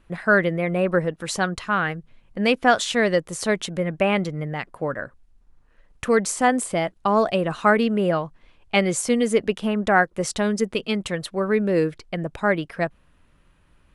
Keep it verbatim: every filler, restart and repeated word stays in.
heard in their neighborhood for some time, and they felt sure that the search had been abandoned in that quarter. Towards sunset, all ate a hearty meal, and as soon as it became dark, the stones at the entrance were removed, and the party crept